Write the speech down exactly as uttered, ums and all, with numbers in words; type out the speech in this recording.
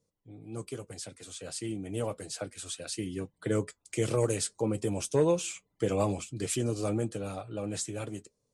No quiero pensar que eso sea así, me niego a pensar que eso sea así. Yo creo que errores cometemos todos, pero vamos, defiendo totalmente la, la honestidad arbitral.